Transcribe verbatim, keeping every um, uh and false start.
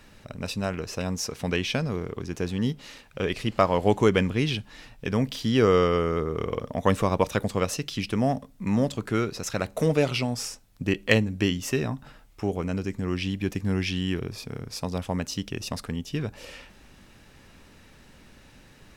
National Science Foundation euh, aux États-Unis, euh, écrit par Rocco et Benbridge, et donc qui, euh, encore une fois, un rapport très controversé, qui justement montre que ça serait la convergence des N B I C, hein, pour nanotechnologie, biotechnologie, euh, sciences de l'informatique et sciences cognitives,